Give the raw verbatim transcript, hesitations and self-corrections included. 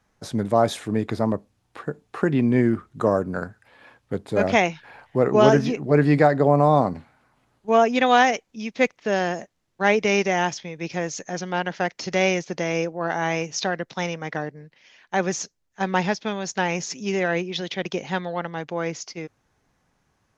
some advice for me because I'm a pr pretty new gardener. But uh, okay. what well, what have you, you what have you got going on? Well, you know what? You picked the right day to ask me because, as a matter of fact, today is the day where I started planting my garden. I was uh, my husband was nice. Either I usually try to get him or one of my boys to